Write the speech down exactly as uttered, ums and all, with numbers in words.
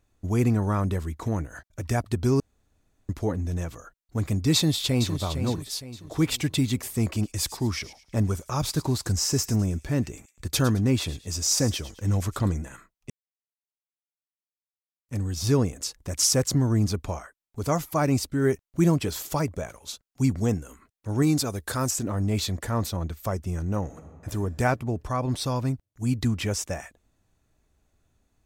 waiting around every corner. Adaptability is more important than ever. When conditions change without notice, quick strategic thinking is crucial. And with obstacles consistently impending, determination is essential in overcoming them. And resilience that sets Marines apart. With our fighting spirit, we don't just fight battles, we win them. Marines are the constant our nation counts on to fight the unknown. And through adaptable problem solving, we do just that.